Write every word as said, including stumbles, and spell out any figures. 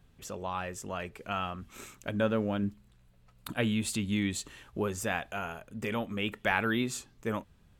of lies. Like um, another one I used to use was that uh, they don't make batteries. They don't